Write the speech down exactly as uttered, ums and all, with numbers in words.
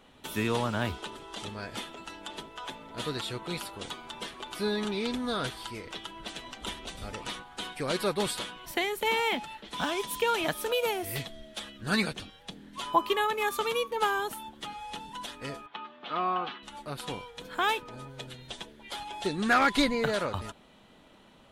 必要はない。お前後で職員室来い。次の日。あれ、今日あいつはどうした？先生、あいつ今日休みです。え、何があった？沖縄に遊びに行ってます。え、ああ、そう。はい。ってなわけねえだろうね。